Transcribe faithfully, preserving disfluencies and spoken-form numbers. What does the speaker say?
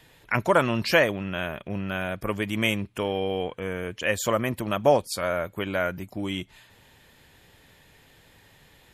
Ancora non c'è un, un provvedimento, eh, è solamente una bozza quella di cui